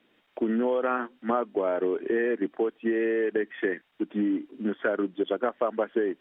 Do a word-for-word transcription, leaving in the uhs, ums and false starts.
kunyora magwaro eripoti yeelection kuti musarudzo zvakafamba sei.